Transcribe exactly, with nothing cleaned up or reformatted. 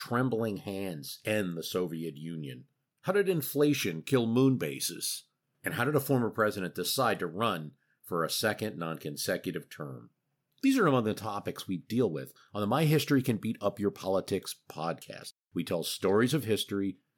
trembling hands end the Soviet Union? How did inflation kill moon bases? And how did a former president decide to run for a second non-consecutive term? These are among the topics we deal with on the My History Can Beat Up Your Politics podcast. We tell stories of history